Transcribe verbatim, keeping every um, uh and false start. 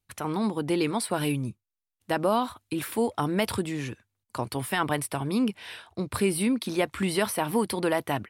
certain nombre d'éléments soient réunis. D'abord, il faut un maître du jeu. Quand on fait un brainstorming, on présume qu'il y a plusieurs cerveaux autour de la table.